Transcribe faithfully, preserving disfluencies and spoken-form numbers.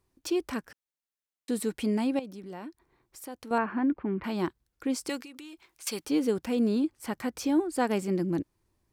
थि थाखो सुजुफिन्नाय बायदिब्ला, सातवाहन खुंथाइया खृष्टगिबि सेथि जौथाइनि साखाथियाव जागायजेन्दोंमोन।